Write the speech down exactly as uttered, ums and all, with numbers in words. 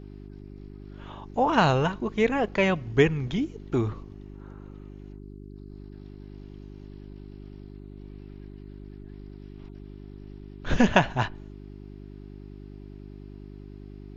Oh alah, aku kira kayak band gitu.